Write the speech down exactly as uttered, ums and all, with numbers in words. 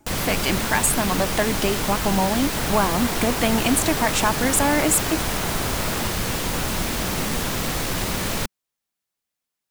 Perfect. Impress them on the third date guacamole? Well, good thing Instacart shoppers are as...